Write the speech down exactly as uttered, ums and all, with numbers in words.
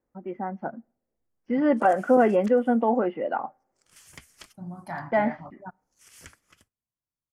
啊，第三层，其实本科和研究生都会学到。怎么感觉好像